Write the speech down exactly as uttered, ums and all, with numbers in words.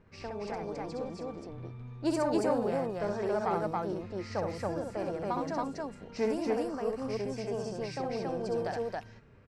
生物战战究的经历。一九五六年，德克勒堡营地首次被联邦政府指定为和平时期进行生物研究的